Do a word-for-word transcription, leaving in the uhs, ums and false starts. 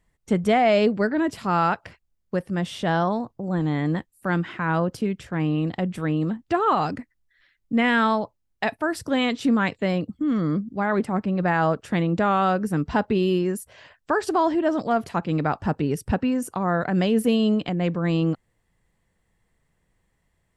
Today, we're going to talk with Michelle Lennon from How to Train a Dream Dog. Now, at first glance, you might think, hmm, why are we talking about training dogs and puppies? First of all, who doesn't love talking about puppies? Puppies are amazing and they bring